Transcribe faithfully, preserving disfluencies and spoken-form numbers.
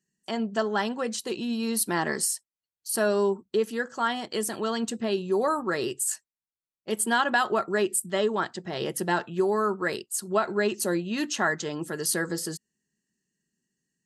And the language that you use matters. So if your client isn't willing to pay your rates, it's not about what rates they want to pay. It's about your rates. What rates are you charging for the services